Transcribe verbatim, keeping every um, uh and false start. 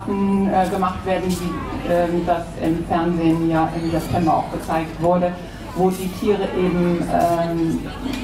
gemacht werden, wie das im Fernsehen ja im September auch gezeigt wurde, wo die Tiere eben ähm,